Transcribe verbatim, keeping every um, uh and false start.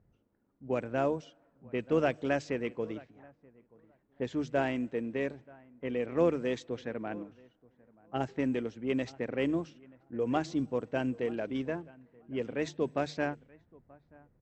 Guardaos de toda clase de codicia. Jesús da a entender el error de estos hermanos. Hacen de los bienes terrenos lo más importante en la vida y el resto pasa